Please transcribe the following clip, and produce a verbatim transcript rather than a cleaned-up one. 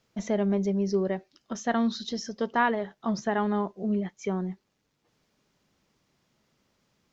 Essere mezze misure: o sarà un successo totale o sarà una umiliazione.